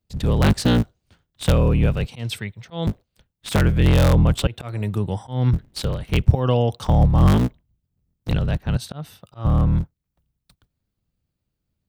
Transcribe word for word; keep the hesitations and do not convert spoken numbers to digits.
to Alexa. So you have like hands-free control, start a video, much like talking to Google Home. So like, hey, Portal, call mom, you know, that kind of stuff. Um,